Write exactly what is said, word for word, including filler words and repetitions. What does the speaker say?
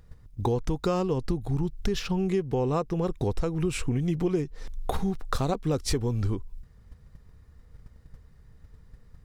গতকাল অত গুরুত্বের সঙ্গে বলা তোমার কথাগুলো শুনিনি বলে খুব খারাপ লাগছে বন্ধু।